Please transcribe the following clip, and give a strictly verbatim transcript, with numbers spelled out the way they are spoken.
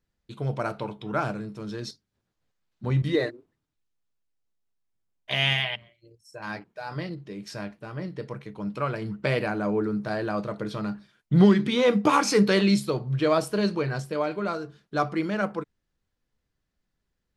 y como para torturar. Entonces, muy bien. Eh, Exactamente, exactamente, porque controla, impera la voluntad de la otra persona. Muy bien, parce, entonces listo, llevas tres buenas, te valgo la, la primera porque